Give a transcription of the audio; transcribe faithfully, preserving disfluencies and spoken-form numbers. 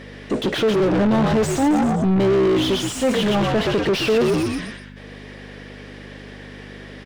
C'est quelque chose de vraiment récent, mais je sais que je vais en faire quelque chose.